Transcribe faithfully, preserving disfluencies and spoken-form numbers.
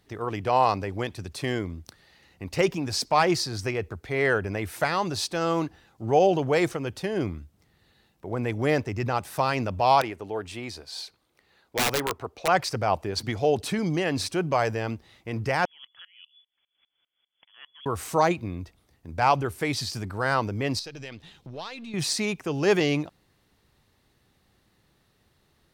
the early dawn, they went to the tomb, and taking the spices they had prepared, and they found the stone rolled away from the tomb. But when they went, they did not find the body of the Lord Jesus. While they were perplexed about this, behold, two men stood by them and dazzled. They were frightened and bowed their faces to the ground. The men said to them, "Why do you seek the living